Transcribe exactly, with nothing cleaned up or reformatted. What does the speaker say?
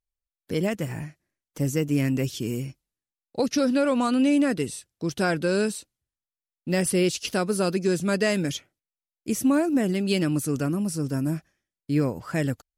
Belə də, təzə deyəndə ki, o köhnə romanı neynədiz, qurtardız? Nəsə heç kitabı zadı gözmə dəymir. İsmail müəllim yenə mızıldana-mızıldana, yox, hələ